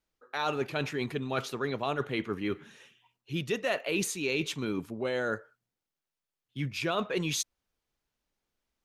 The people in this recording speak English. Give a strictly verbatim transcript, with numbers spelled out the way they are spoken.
out of the country and couldn't watch the Ring of Honor pay-per-view, he did that A C H move where you jump and you